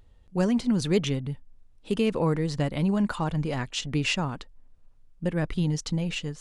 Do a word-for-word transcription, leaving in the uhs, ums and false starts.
Wellington was rigid. He gave orders that anyone caught in the act should be shot. But Rapine is tenacious.